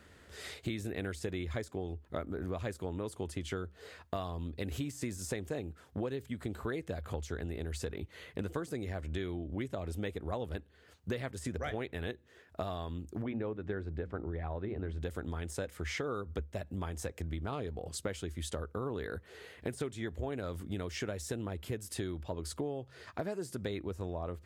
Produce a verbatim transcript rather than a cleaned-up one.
He's an inner city high school, uh, high school and middle school teacher, um, and he sees the same thing. What if you can create that culture in the inner city? And the first thing you have to do, we thought, is make it relevant. They have to see the right. point in it. Um, we know that there's a different reality and there's a different mindset for sure, but that mindset can be malleable, especially if you start earlier. And so to your point of, you know, should I send my kids to public school? I've had this debate with a lot of